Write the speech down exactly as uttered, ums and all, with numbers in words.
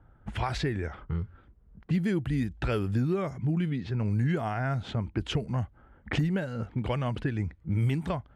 frasælger, mm. de vil jo blive drevet videre, muligvis af nogle nye ejere, som betoner klimaet, den grønne omstilling, mindre